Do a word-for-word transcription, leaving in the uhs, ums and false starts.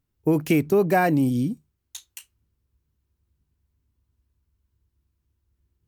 Òkè tó ga nìyí.